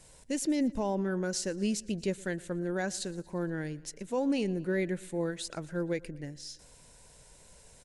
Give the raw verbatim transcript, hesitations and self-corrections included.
This Min Palmer must at least be different from the rest of the Corneroids, if only in the greater force of her wickedness.